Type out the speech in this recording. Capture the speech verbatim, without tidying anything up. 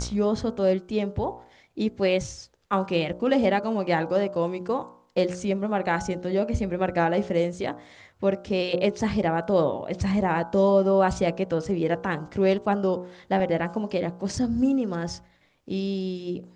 ansioso todo el tiempo y pues, aunque Hércules era como que algo de cómico, él siempre marcaba, siento yo que siempre marcaba la diferencia porque exageraba todo, exageraba todo, hacía que todo se viera tan cruel cuando la verdad eran como que eran cosas mínimas y